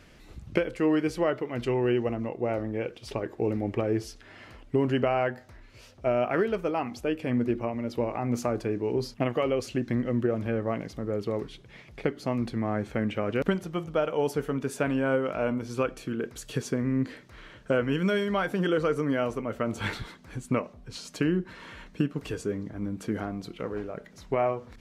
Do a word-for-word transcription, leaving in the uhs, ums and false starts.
Bit of jewellery, this is where I put my jewellery when I'm not wearing it, just like all in one place. Laundry bag. Uh, I really love the lamps, they came with the apartment as well, and the side tables. And I've got a little sleeping Umbreon here right next to my bed as well, which clips onto my phone charger. Prints above the bed are also from Desenio, um, this is like two lips kissing. Um, even though you might think it looks like something else that my friend said, it's not. It's just two people kissing and then two hands, which I really like as well.